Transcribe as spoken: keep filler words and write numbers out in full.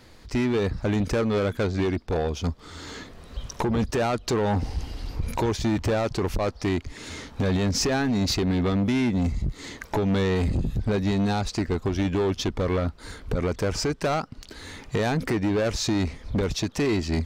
all'interno della casa di riposo, come il teatro, corsi di teatro fatti dagli anziani insieme ai bambini, come la ginnastica così dolce per la, per la terza età, e anche diversi bercetesi